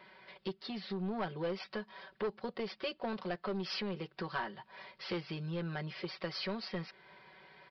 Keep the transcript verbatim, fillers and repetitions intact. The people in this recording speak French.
et Kisumu à l'ouest pour protester contre la commission électorale. Ces énièmes manifestations s'inscrivent